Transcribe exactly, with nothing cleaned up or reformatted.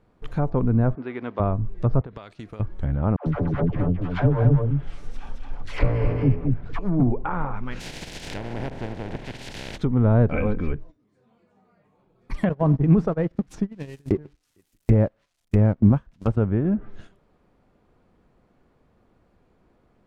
Kater und eine Nervensäge in der Bar. Was hat der Barkeeper? Keine Ahnung. Uh, ah, mein... Tut mir leid. Alles gut. Ron, den muss aber echt noch ziehen, ey. Der, der macht, was er will.